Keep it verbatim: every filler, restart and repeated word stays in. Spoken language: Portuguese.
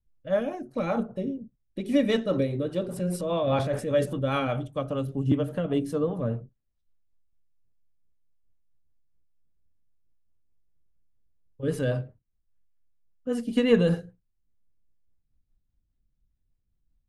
É, claro, tem, tem que viver também. Não adianta você só achar que você vai estudar vinte e quatro horas por dia e vai ficar bem, que você não vai. Pois é. Mas aqui, querida,